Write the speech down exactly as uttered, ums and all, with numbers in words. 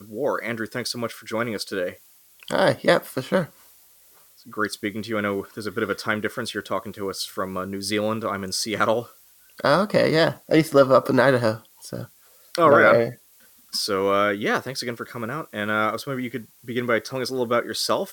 War. Andrew, thanks so much for joining us today. Uh, yeah, for sure. It's great speaking to you. I know there's a bit of a time difference. You're talking to us from uh, New Zealand. I'm in Seattle. Oh, okay, yeah. I used to live up in Idaho, so. Oh, right. On. So, uh, yeah, thanks again for coming out. And uh, I was wondering if you could begin by telling us a little about yourself